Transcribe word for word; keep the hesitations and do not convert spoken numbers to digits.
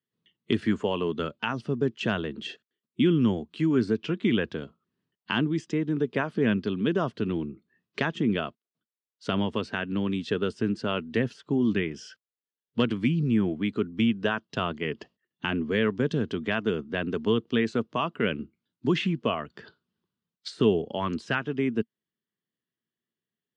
If you follow the alphabet challenge, you'll know Q is a tricky letter. And we stayed in the cafe until mid-afternoon, catching up. Some of us had known each other since our deaf school days. But we knew we could beat that target. And where better to gather than the birthplace of parkrun, Bushy Park. So, on Saturday the